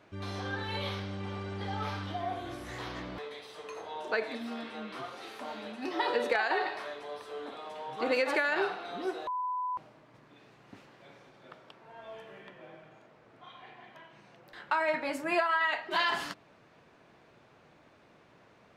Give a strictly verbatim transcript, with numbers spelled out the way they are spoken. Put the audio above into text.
Like, it's good? Do you think it's good? Alright, basically got